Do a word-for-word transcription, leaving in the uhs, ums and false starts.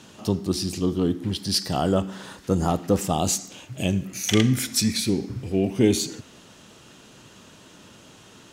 und das ist logarithmisch die Skala, dann hat er fast ein fünfzig so hohes